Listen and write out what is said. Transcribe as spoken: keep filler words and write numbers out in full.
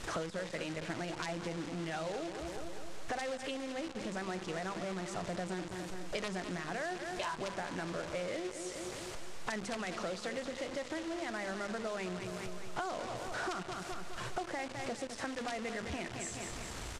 clothes were fitting differently. I didn't know that I was gaining weight because I'm like you. I don't weigh myself. It doesn't, it doesn't matter yeah. what that number is until my clothes started to fit differently. And I remember going, oh, huh, okay, guess it's time to buy bigger pants.